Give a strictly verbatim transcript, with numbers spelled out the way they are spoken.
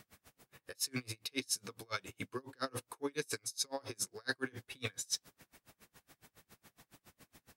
As soon as he tasted the blood, he broke out of coitus and saw his lacerative penis.